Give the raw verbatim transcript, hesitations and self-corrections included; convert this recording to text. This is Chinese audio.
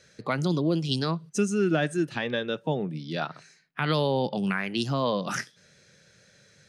观众的问题呢？这是来自台南的凤梨呀、啊。Hello， 往来你好。